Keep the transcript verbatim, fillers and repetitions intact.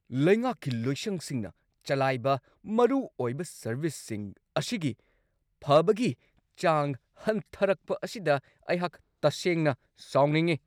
ꯂꯩꯉꯥꯛꯀꯤ ꯂꯣꯏꯁꯪꯁꯤꯡꯅ ꯆꯂꯥꯏꯕ ꯃꯔꯨꯑꯣꯏꯕ ꯁꯔꯕꯤꯁꯁꯤꯡ ꯑꯁꯤꯒꯤ ꯐꯕꯒꯤ ꯆꯥꯡ ꯍꯟꯊꯔꯛꯄ ꯑꯁꯤꯗ ꯑꯩꯍꯥꯛ ꯇꯁꯦꯡꯅ ꯁꯥꯎꯅꯤꯡꯉꯤ ꯫